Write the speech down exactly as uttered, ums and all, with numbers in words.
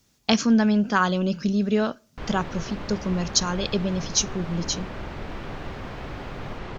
È fondamentale un equilibrio tra profitto commerciale e benefici pubblici.